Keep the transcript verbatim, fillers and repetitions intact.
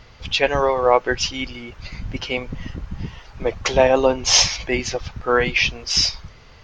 General Robert E. Lee became McClellan's base of operations.